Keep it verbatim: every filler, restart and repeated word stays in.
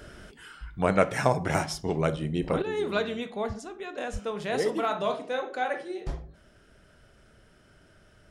Manda até um abraço pro Vladimir. Olha aí, Vladimir Costa, não sabia dessa. Então, Gerson Ele... Braddock então, é o cara que...